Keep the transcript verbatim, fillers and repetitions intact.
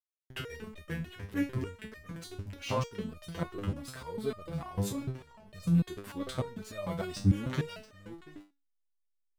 Schauspieler Matt Jonas Krause wird eine Auswahl. Das wird vortragen, das ist ja aber gar nicht möglich.